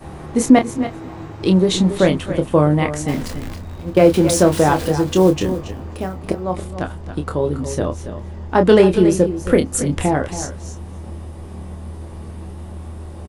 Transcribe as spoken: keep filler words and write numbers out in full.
This man, English and French with a foreign accent, and gave himself out as a Georgian, Count Galofta, he called himself. I believe he was a prince in Paris.